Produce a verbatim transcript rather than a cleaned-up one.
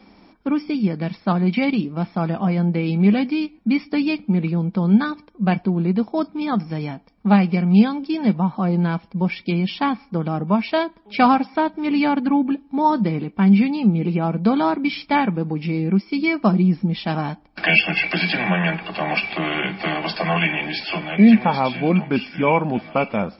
روسیه در سال جاری و سال آینده میلادی بیست و یک میلیون تن نفت بر تولید خود می‌افزاید و اگر میانگین بهای نفت بشکه شصت دلار باشد، چهارصد میلیارد روبل معادل پنج و نیم میلیارد دلار بیشتر به بودجه روسیه واریز می شود. این تحول بسیار مثبت است